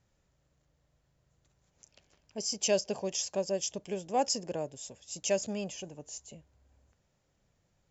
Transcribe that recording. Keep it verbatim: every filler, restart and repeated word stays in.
а сейчас ты хочешь сказать что плюс двадцать градусов сейчас меньше двадцати